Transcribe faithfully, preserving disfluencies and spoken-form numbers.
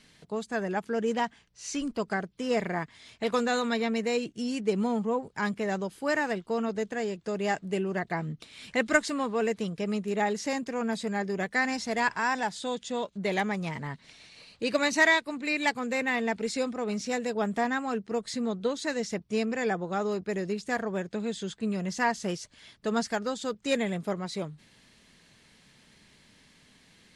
costa de la Florida sin tocar tierra. El condado Miami-Dade y de Monroe han quedado fuera del cono de trayectoria del huracán. El próximo boletín que emitirá el Centro Nacional de Huracanes será a las ocho de la mañana. Y comenzará a cumplir la condena en la prisión provincial de Guantánamo el próximo doce de septiembre el abogado y periodista Roberto Jesús Quiñones Aces. Tomás Cardoso tiene la información.